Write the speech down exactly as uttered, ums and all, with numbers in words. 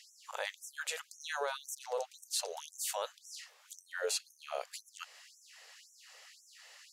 I encourage you to play around with it a little bit. It's a lot of fun. Here's uh,